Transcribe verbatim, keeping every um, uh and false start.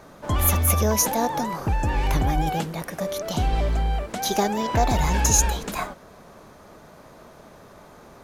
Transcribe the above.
卒業した後もたまに連絡が来て、気が向いたらランチしていた。